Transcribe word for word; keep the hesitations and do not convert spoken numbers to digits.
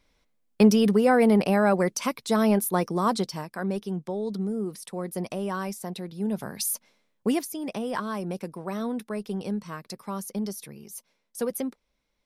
Indeed, we are in an era where tech giants like Logitech are making bold moves towards an A I-centered universe. We have seen A I make a groundbreaking impact across industries, so it's important